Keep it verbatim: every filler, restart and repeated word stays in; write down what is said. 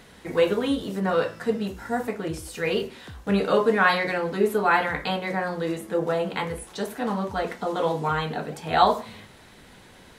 wiggly, even though it could be perfectly straight. When you open your eye, you're gonna lose the liner and you're gonna lose the wing, and it's just gonna look like a little line of a tail.